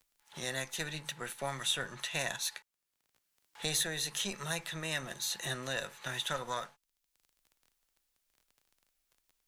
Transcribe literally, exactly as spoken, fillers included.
an activity to perform a certain task. Okay, so he's to keep my commandments and live. Now he's talking about